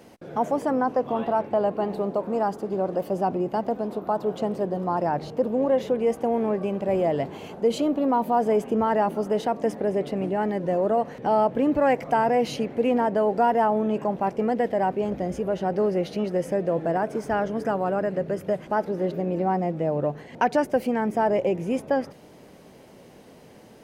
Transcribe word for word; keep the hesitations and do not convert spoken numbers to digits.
Au fost semnate contractele pentru întocmirea studiilor de fezabilitate pentru patru centre de mariaj. Târgu Mureșul este unul dintre ele. Deși în prima fază estimarea a fost de șaptesprezece milioane de euro, prin proiectare și prin adăugarea unui compartiment de terapie intensivă și a douăzeci și cinci de săli de operații s-a ajuns la valoare de peste patruzeci de milioane de euro. Această finanțare există.